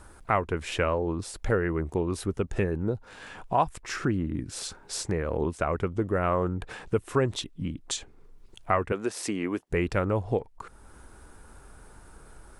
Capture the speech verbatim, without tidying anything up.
out of shells, periwinkles with a pin, off trees, snails out of the ground, the French eat, out of the sea with bait on a hook.